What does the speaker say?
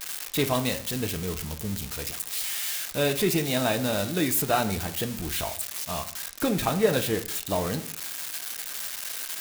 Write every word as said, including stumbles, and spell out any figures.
这方面真的是没有什么公景可讲。呃，这些年来呢，类似的案例还真不少啊。更常见的是老人